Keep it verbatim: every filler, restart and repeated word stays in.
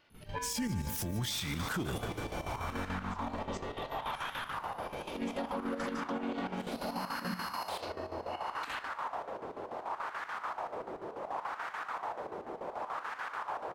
幸福时刻。